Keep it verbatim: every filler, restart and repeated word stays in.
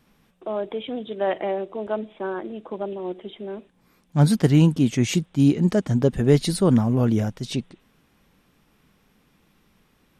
어 대신줄에 공감사 니 고감 나와 드시나 아주 드링기 주시디 인다 단다 베베지소 나로리아 뜻이